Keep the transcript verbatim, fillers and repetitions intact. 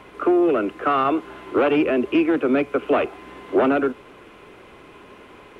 cool and calm, ready and eager to make the flight. one hundred